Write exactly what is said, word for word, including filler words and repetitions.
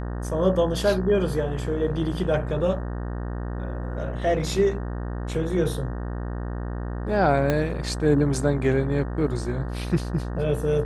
Sana danışabiliyoruz yani şöyle bir iki dakikada e, her işi çözüyorsun. Yani işte elimizden geleni yapıyoruz ya. Evet, evet.